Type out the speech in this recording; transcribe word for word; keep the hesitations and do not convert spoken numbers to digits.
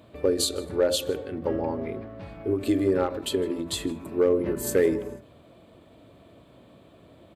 place of respite and belonging. It will give you an opportunity to grow your faith